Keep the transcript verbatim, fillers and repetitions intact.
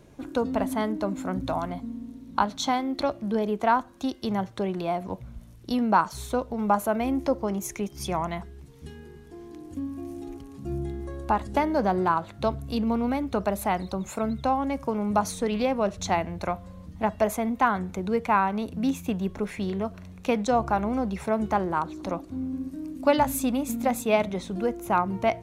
L'alto presenta un frontone. Al centro due ritratti in altorilievo. In basso un basamento con iscrizione. Partendo dall'alto, il monumento presenta un frontone con un bassorilievo al centro, rappresentante due cani visti di profilo che giocano uno di fronte all'altro. Quello a sinistra si erge su due zampe